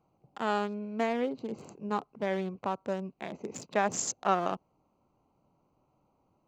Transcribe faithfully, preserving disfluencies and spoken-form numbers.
um marriage is not very important as it's just a